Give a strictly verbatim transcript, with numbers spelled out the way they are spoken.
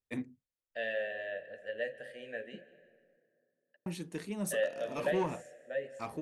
انت. آه اللي هي التخينة دي. مش التخينة، ص- آه أم اخوها. ليس ليس. اخوها.